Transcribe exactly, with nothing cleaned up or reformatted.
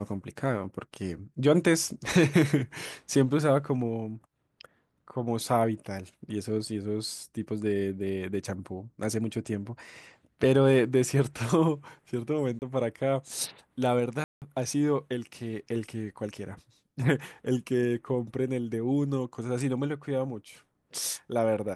complicado, porque yo antes siempre usaba como, como Savital y esos, y esos tipos de, de, de champú hace mucho tiempo. Pero de, de cierto, cierto momento para acá, la verdad ha sido el que, el que cualquiera. El que compren el de uno, cosas así, no me lo he cuidado mucho, la verdad.